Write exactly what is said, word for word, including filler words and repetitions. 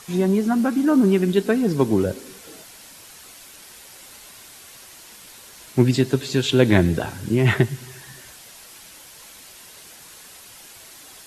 Ja nie znam Babilonu, nie wiem, gdzie to jest w ogóle. Mówicie, to przecież legenda, nie?